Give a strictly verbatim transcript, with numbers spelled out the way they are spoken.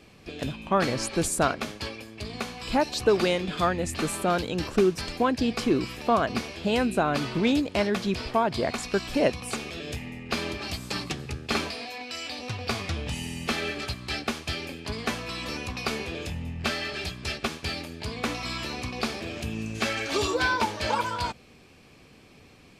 and harness the sun. Catch the Wind, Harness the Sun includes twenty-two fun, hands-on green energy projects for kids.